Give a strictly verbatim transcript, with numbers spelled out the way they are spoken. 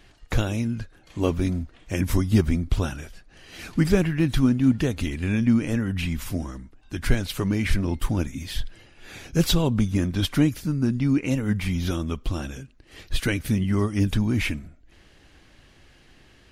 kind, loving, and forgiving planet. We've entered into a new decade and a new energy form, the transformational twenties. Let's all begin to strengthen the new energies on the planet. Strengthen your intuition.